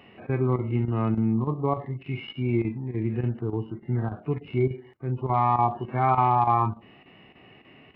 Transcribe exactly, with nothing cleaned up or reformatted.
țărilor din nordul Africii și, evident, o susținere a Turciei pentru a putea